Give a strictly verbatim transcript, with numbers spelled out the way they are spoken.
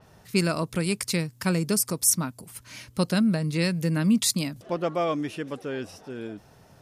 Chwilę o projekcie Kalejdoskop Smaków. Potem będzie dynamicznie. Podobało mi się, bo to jest